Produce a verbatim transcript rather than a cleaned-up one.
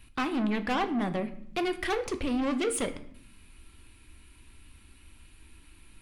I am your godmother, and have come to pay you a visit.